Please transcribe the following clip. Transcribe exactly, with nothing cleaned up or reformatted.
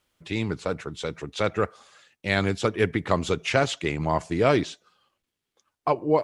team, et cetera, et cetera, et cetera. And it's a, it becomes a chess game off the ice. Uh, what